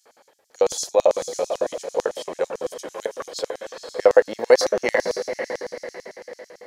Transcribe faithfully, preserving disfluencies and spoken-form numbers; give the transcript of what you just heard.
go slow and go three four so we don't move too quickly. So we have our E voice in here.